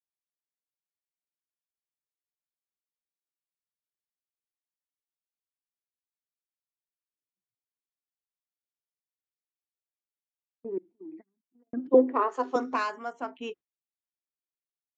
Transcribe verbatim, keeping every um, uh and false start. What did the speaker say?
Um caça-fantasma, só que